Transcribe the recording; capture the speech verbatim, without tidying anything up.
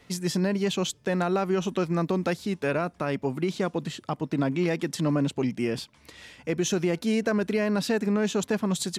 τις ενέργειες ώστε να λάβει όσο το δυνατόν ταχύτερα τα υποβρύχια από, τις, από την Αγγλία και τις Ηνωμένες Πολιτείες. Επεισοδιακή ήττα με τρία ένα σετ γνώρισε ο Στέφανος Τσιτσιπάς